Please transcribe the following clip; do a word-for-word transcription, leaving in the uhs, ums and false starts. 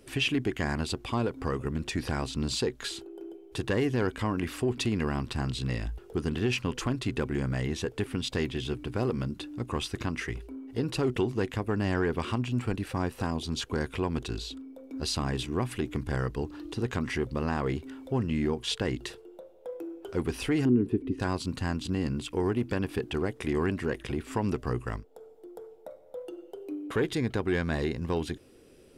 officially began as a pilot program in two thousand six. Today there are currently fourteen around Tanzania, with an additional twenty W M As at different stages of development across the country. In total, they cover an area of one hundred twenty-five thousand square kilometers, a size roughly comparable to the country of Malawi or New York State. Over three hundred fifty thousand Tanzanians already benefit directly or indirectly from the program. Creating a W M A involves